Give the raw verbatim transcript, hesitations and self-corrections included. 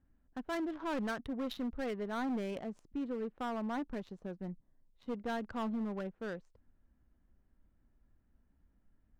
I find it hard not to wish and pray that I may as speedily follow my precious husband, should God call him away first.